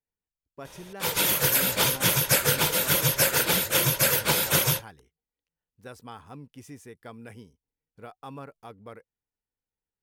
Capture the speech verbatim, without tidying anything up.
पछिल्ला थाले, जसमा हम किसी से कम नहीं र अमर अकबर